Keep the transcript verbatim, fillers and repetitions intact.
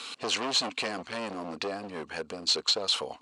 His recent campaign on the Danube had been successful.